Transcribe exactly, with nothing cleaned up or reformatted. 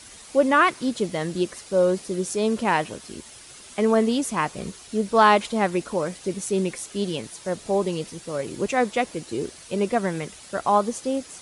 Would not each of them be exposed to the same casualties, and when these happen, be obliged to have recourse to the same expedients for upholding its authority which are objected to in a government for all the states?